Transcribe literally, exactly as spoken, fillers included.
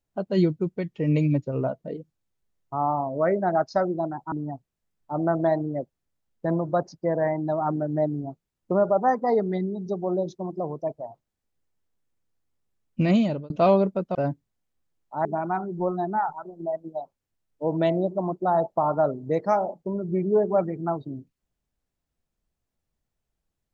था, यूट्यूब पे ट्रेंडिंग में चल रहा था ये। हाँ वही ना, अच्छा भी गाना आनिया, अब मैं मैनियक, तेनू बच के रहे न, अब मैं मैनियक। तुम्हें पता है क्या ये मैनियक जो बोल रहे हैं इसका मतलब होता क्या है? नहीं यार, बताओ अगर पता है। आज गाना में बोल रहे हैं ना, अब मैं मैनियक, वो मैनियक का मतलब है पागल। देखा तुमने वीडियो, एक बार देखना उसमें।